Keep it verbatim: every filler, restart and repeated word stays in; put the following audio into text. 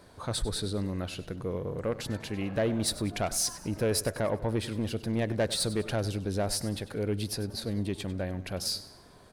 Hasło sezonu nasze tegoroczne, czyli daj mi swój czas. I to jest taka opowieść również o tym, jak dać sobie czas, żeby zasnąć, jak rodzice swoim dzieciom dają czas